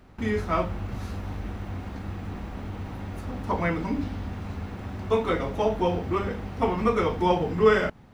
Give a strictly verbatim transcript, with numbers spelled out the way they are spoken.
พี่ครับทำไมมันต้องต้องเกิดกับครอบครัวผมด้วยทำไมมันต้องเกิดกับตัวผมด้วย